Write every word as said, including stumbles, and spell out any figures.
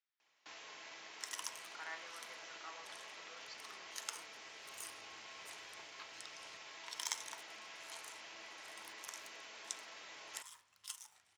Королева бензоколонки художественный фильм.